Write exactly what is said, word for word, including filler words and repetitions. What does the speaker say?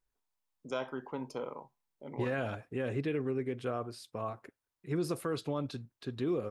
Zachary Quinto and whatnot. Yeah, yeah, he did a really good job as Spock. He was the first one to to do a